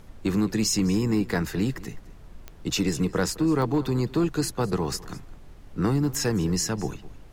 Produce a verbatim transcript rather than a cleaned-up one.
и внутрисемейные конфликты, и через непростую работу не только с подростком, но и над самими собой.